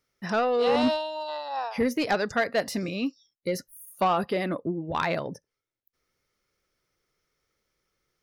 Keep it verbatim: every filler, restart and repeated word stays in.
Oh. Yeah. Here's the other part that to me is fucking wild.